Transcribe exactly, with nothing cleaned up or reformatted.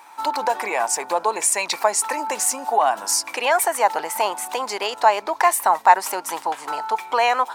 Estatuto da Criança e do Adolescente faz trinta e cinco anos. Crianças e adolescentes têm direito à educação para o seu desenvolvimento pleno,